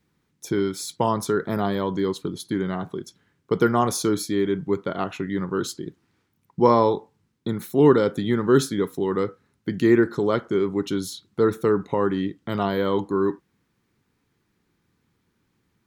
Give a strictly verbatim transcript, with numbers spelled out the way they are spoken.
to sponsor N I L deals for the student athletes, but they're not associated with the actual university. Well, in Florida, at the University of Florida, the Gator Collective, which is their third-party N I L group,